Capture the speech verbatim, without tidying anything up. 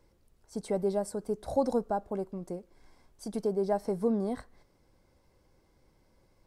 si tu as déjà sauté trop de repas pour les compter, si tu t'es déjà fait vomir,